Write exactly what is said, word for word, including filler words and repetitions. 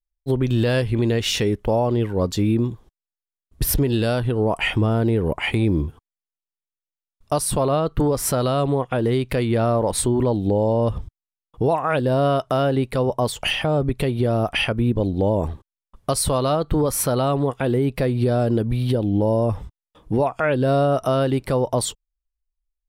أعوذ بالله من الشيطان الرجيم بسم الله الرحمن الرحيم الصلاة والسلام عليك يا رسول الله وعلى آلك وأصحابك يا حبيب الله الصلاة والسلام عليك يا نبي الله وعلى آلك وأصحابك